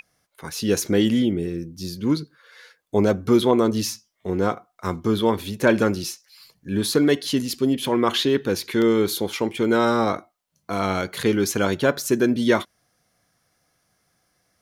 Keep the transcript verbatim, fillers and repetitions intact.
enfin s'il y a Smiley, mais dix douze, on a besoin d'indices. On a un besoin vital d'indices. Le seul mec qui est disponible sur le marché parce que son championnat a créé le salary cap, c'est Dan Bigard.